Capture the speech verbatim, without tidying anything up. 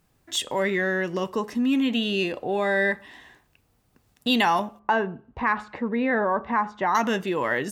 or your local community or, you know, a past career or past job of yours.